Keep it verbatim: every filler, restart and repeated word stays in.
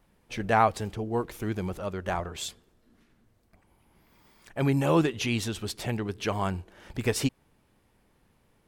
your doubts and to work through them with other doubters. And we know that Jesus was tender with John because he